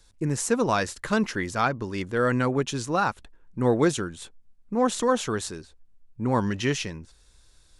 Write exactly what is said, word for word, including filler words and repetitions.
In the civilized countries, I believe there are no witches left, nor wizards, nor sorceresses, nor magicians.